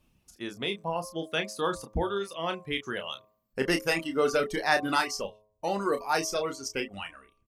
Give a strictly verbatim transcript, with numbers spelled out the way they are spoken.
is made possible thanks to our supporters on Patreon. A big thank you goes out to Adnan Eisel, owner of iCellars Estate Winery.